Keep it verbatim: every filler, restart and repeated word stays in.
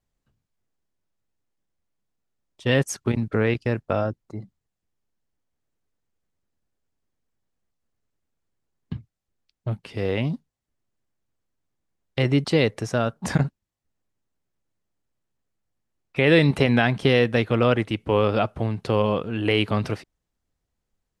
Jets, Windbreaker, Patti. Ok. E di Jet, esatto. Credo intenda anche dai colori, tipo appunto lei contro